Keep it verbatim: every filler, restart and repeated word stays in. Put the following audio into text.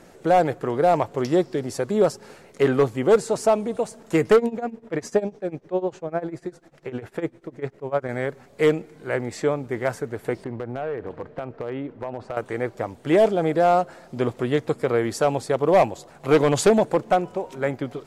planes, programas, proyectos, iniciativas en los diversos ámbitos que tengan presente en todo su análisis el efecto que esto va a tener en la emisión de gases de efecto invernadero. Por tanto, ahí vamos a tener que ampliar la mirada de los proyectos que revisamos y aprobamos. Reconocemos, por tanto, la, institu